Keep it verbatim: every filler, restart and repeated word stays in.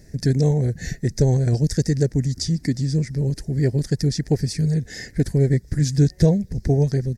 Maintenant, euh, étant euh, retraité de la politique, disons, je me retrouvais retraité aussi professionnel, je me trouvais avec plus de temps pour pouvoir